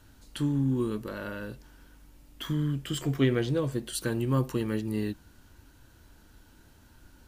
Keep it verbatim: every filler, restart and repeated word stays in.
tout, euh, bah, tout, tout ce qu'on pourrait imaginer en fait, tout ce qu'un humain pourrait imaginer.